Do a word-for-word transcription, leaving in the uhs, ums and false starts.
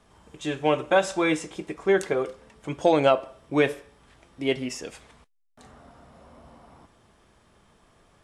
which is one of the best ways to keep the clear coat from pulling up with the adhesive.